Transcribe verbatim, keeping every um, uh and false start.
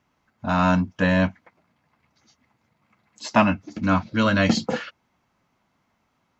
and uh, stunning. No, really nice.